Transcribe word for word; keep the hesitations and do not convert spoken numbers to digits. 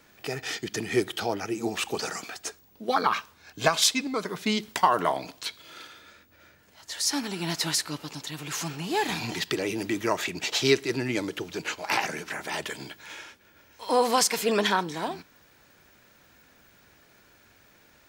ut en högtalare i åskådarrummet. Voilà! La cinématographie parlante. Jag tror sannolikt att du har skapat något revolutionerande. Vi spelar in en biograffilm helt i den nya metoden och erövrar världen. Och vad ska filmen handla om?